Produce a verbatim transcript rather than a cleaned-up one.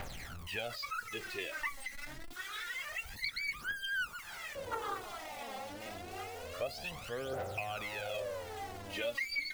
Just the tip. Bustin' Fur Audio. Just